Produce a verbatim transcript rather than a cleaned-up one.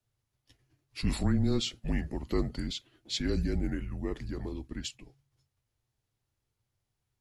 Sus ruinas, muy importantes, se hallan en el lugar llamado Presto.